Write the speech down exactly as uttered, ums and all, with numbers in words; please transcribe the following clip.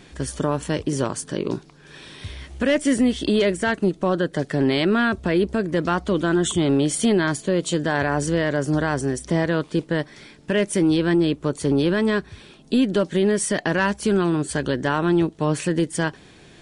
katastrofe izostaju. Preciznih i egzaktnih podataka nema, pa ipak debata u današnjoj emisiji nastojeće da razveja raznorazne stereotipe, precenjivanja i podcenjivanja i doprinese racionalnom sagledavanju posledica